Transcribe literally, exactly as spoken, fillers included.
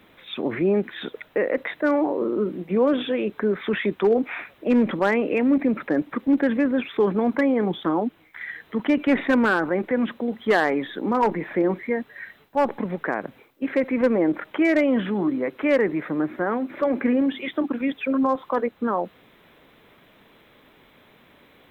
ouvintes, a questão de hoje e que suscitou, e muito bem, é muito importante, porque muitas vezes as pessoas não têm a noção do que é que a chamada, em termos coloquiais, maldicência pode provocar. Efetivamente, quer a injúria, quer a difamação, são crimes e estão previstos no nosso Código Penal.